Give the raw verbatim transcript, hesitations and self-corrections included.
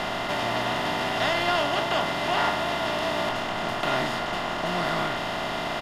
Hey, yo, what the fuck? Guys, oh my god.